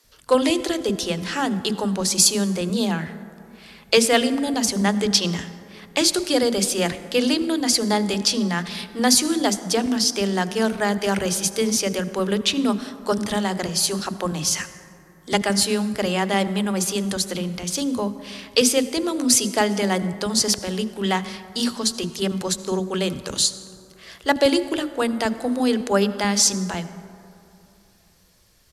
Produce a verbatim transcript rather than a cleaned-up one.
con letra de Tian Han y composición de Nier. Es el himno nacional de China. Esto quiere decir que el himno nacional de China nació en las llamas de la guerra de resistencia del pueblo chino contra la agresión japonesa. La canción, creada en mil novecientos treinta y cinco, es el tema musical de la entonces película Hijos de tiempos turbulentos. La película cuenta cómo el poeta Xin Bai